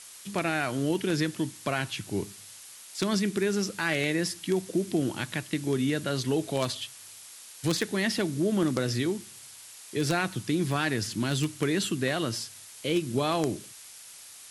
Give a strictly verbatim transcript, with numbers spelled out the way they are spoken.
para um outro exemplo prático. São as empresas aéreas que ocupam a categoria das low cost. Você conhece alguma no Brasil? Exato, tem várias, mas o preço delas é igual